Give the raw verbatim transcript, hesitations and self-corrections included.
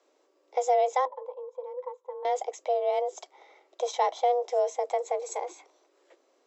As a result of the incident, customers experienced disruption to certain services.